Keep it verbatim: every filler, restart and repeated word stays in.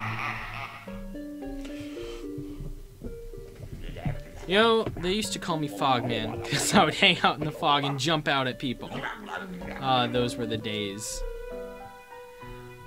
You know, they used to call me Fogman because I would hang out in the fog and jump out at people. Uh, those were the days.